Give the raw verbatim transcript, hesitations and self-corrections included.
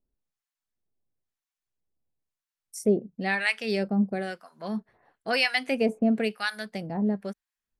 Sí, la verdad que yo concuerdo con vos. Obviamente que siempre y cuando tengas la posibilidad